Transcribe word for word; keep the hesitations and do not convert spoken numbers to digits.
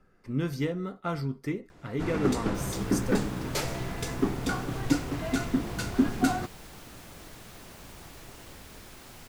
Neuvième ajouté a également Sixte ajouté.